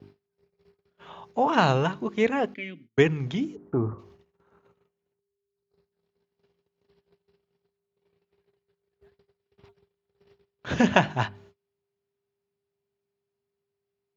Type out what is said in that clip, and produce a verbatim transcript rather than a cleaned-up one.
Oh alah, aku kira kayak band gitu.